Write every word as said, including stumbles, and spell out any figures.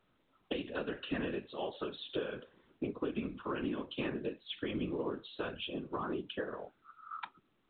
Eight other candidates also stood, including perennial candidates Screaming Lord Sutch and Ronnie Carroll.